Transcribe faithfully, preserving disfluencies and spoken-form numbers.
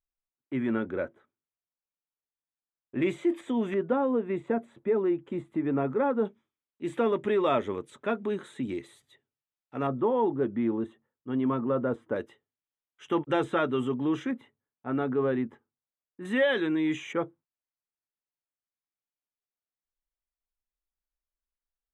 и виноград. Лисица увидала, висят спелые кисти винограда, и стала прилаживаться, как бы их съесть. Она долго билась, но не могла достать. Чтоб досаду заглушить, она говорит: «Зелено еще».